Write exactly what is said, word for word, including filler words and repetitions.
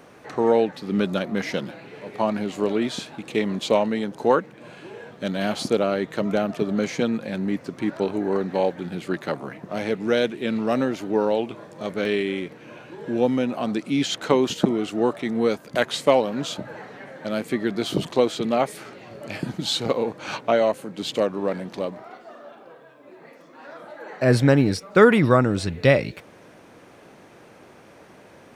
Paroled to the Midnight Mission. Upon his release, he came and saw me in court and asked that I come down to the mission and meet the people who were involved in his recovery. I had read in Runner's World of a woman on the East Coast who was working with ex-felons, and I figured this was close enough, and so I offered to start a running club. As many as thirty runners a day